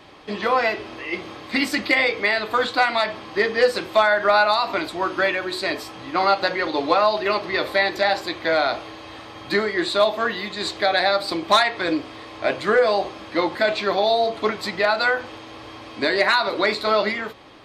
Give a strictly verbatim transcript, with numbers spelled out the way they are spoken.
Enjoy it. Piece of cake, man. The first time I did this, it fired right off, and it's worked great ever since. You don't have to be able to weld. You don't have to be a fantastic uh, do-it-yourselfer. You just got to have some pipe and a drill. Go cut your hole, put it together. There you have it. Waste oil heater.